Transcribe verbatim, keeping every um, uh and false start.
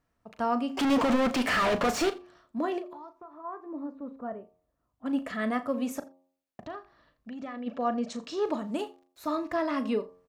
हप्ताअघि किनेको रोटी खाएपछि मैले असहज महसुस गरेँ अनि खानाको विषयबाट बिरामी पर्नेछु कि भन्ने शङ्का लाग्यो।